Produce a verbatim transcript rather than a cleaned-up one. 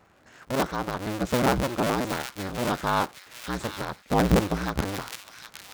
มูลค่าบาทหนึ่งก็ซื้อร้อยหุ้นก็ร้อยบาทเนี่ยมูลค่าห้าสิบบาทร้อยหุ้นก็ห้าพันบาท